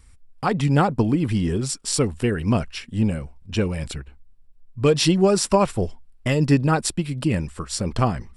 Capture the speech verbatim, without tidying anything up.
"I do not believe he is so very much, you know," Joe answered. But she was thoughtful and did not speak again for some time.